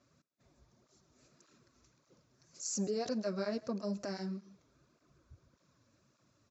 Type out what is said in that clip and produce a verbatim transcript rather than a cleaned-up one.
сбер давай поболтаем